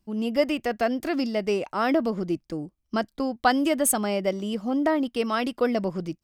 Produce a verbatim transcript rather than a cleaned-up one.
ನಿಗದಿತ ತಂತ್ರವಿಲ್ಲದೆ ಆಡಬಹುದಿತ್ತು ಮತ್ತು ಪಂದ್ಯದ ಸಮಯದಲ್ಲಿ ಹೊಂದಾಣಿಕೆ ಮಾಡಿಕೊಳ್ಳಬಹುದಿತ್ತು.